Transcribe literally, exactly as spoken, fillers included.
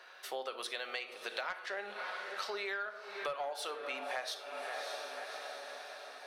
that was going to make the doctrine clear, but also be past